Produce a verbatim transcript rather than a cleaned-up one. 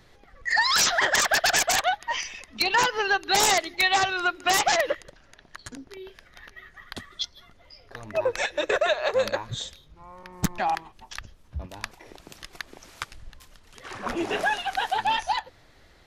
Get out of the bed! Get out of the bed! Come back. Come back. Come back.